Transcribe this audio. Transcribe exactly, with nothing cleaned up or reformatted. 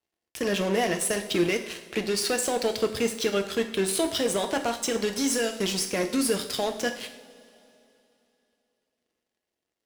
C'est la journée à la salle Piolet. Plus de soixante entreprises qui recrutent sont présentes à partir de dix heures et jusqu'à douze heures trente.